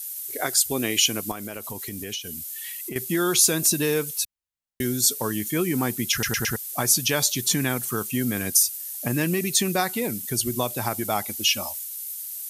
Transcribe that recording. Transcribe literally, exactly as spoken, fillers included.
explanation of my medical condition. If you're sensitive to news or you feel you might be triggered, I suggest you tune out for a few minutes and then maybe tune back in because we'd love to have you back at the show.